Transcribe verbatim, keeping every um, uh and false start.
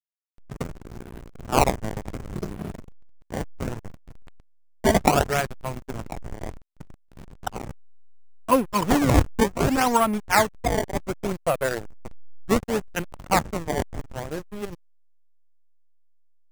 Oh, oh, here we are. So now we're on the outside of the theme club area. This is an awesome